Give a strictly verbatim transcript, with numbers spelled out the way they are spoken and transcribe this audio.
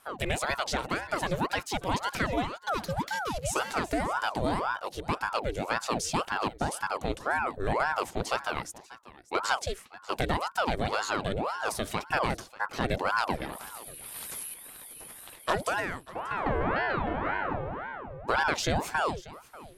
对面小爱到小班，大家都来起步的看我，三条队的多，qui partent du vingtième siècle en poste de contrôle loin des frontières terrestres. L'objectif était d'inviter les voyageurs de nuit à se faire connaître auprès des douaniers de l'air. Alter! Voilà marché au flot!